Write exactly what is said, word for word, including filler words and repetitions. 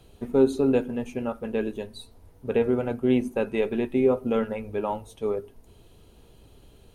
universal definition of intelligence, but everyone agrees that the ability of learning belongs to it.